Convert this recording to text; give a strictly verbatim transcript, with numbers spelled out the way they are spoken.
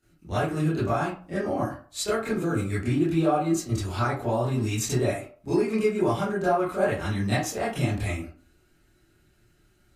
likelihood to buy, and more. Start converting your B two B audience into high-quality leads today. We'll even give you a one hundred dollar credit on your next ad campaign.